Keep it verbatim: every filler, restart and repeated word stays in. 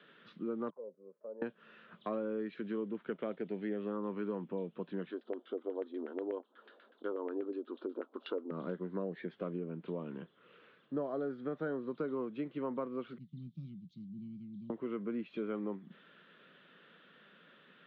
na to zostanie, ale jeśli chodzi o lodówkę, pralkę, to wyjeżdża na nowy dom po, po tym, jak się stąd przeprowadzimy, no bo wiadomo, nie będzie tu wtedy tak potrzebna, a jakąś małą się wstawi ewentualnie. No, ale wracając do tego, dzięki wam bardzo za wszystkie komentarze podczas budowy tego domku, że byliście ze mną.